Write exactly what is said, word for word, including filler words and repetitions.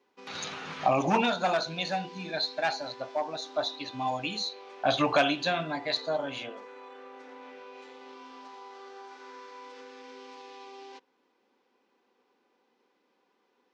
Algunes de les més antigues traces de pobles pesquers maoris es localitzen en aquesta regió.